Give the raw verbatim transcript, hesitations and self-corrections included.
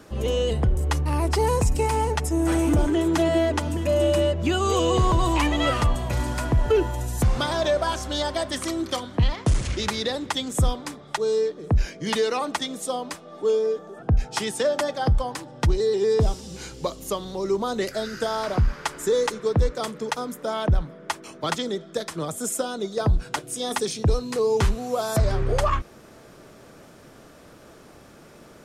Yeah. I just can't do it. Mommy, baby, baby, you. My they bash me, I got the symptom. If you don't think some way, you they don't think some way. She say make I come way, but some old man they enter them. Say he go take them to Amsterdam. Imagine it techno assassin yam. Atia say she don't know who I am.